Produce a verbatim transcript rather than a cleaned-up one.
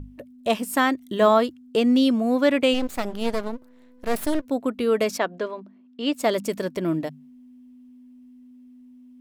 എഹ്സാൻ, ലോയ് എന്നീ മൂവരുടെയും സംഗീതവും റസൂൽ പൂക്കുട്ടിയുടെ ശബ്ദവും ഈ ചലച്ചിത്രത്തിനുണ്ട്.